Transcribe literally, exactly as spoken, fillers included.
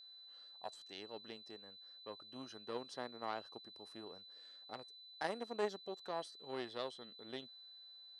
adverteren op LinkedIn en welke do's en don'ts zijn er nou eigenlijk op je profiel. En aan het einde van deze podcast hoor je zelfs een link